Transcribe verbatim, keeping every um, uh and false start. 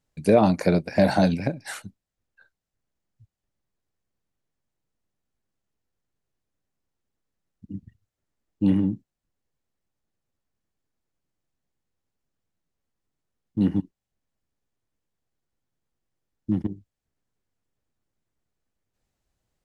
de Ankara'da herhalde. Hı hı, hı hı, hı hı.